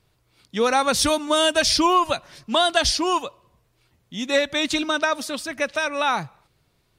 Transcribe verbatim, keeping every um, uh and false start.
E orava, Senhor, manda chuva, manda chuva. E de repente ele mandava o seu secretário lá.